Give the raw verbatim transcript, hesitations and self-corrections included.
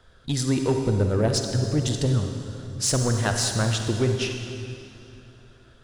Easily open than the rest, and the bridge is down. Someone hath smashed the winch.